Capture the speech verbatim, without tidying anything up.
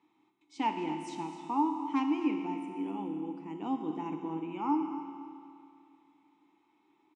شبی از شبها همه وزیران و وکلا و درباریان